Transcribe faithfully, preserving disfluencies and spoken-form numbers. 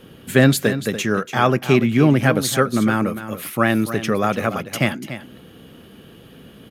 events that, that you're allocated, you only have a certain amount of, of friends that you're allowed to have, like ten.